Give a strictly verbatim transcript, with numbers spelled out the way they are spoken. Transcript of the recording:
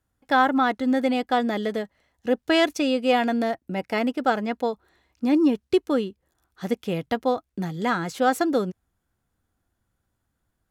Car മാറ്റുന്നതിനേക്കാൾ നല്ലത് repair ചെയ്യുകയാണെന്ന് mechanic പറഞ്ഞപ്പോ ഞാൻ ഞെട്ടിപ്പോയി. അത് കേട്ടപ്പോ നല്ല ആശ്വാസം തോന്നി.